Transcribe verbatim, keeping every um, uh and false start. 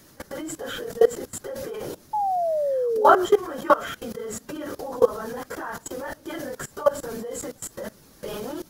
триста шестьдесят степеней. У общем, još ide zbir uglova na kratima jednak sto osamdeset stepeni